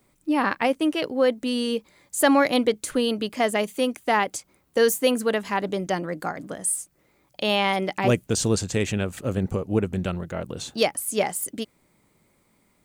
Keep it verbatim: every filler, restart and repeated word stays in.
Yeah, I think it would be somewhere in between because I think that those things would have had to been done regardless. And I, like the solicitation of, of input would have been done regardless. Yes, yes. Be-